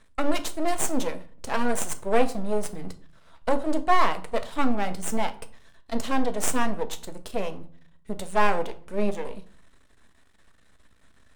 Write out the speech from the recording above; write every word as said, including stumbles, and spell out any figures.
on which the messenger, to Alice's great amusement, opened a bag that hung round his neck and handed a sandwich to the king, who devoured it greedily.